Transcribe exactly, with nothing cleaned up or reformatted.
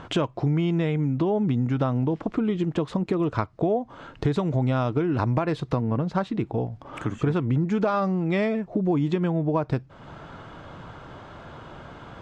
적 국민의힘도 민주당도 포퓰리즘적 성격을 갖고 대선 공약을 남발했었던 거는 사실이고 그렇죠. 그래서 민주당의 후보 이재명 후보가 됐